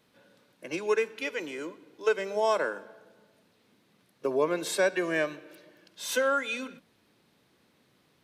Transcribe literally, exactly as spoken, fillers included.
and he would have given you living water." The woman said to him, "Sir, you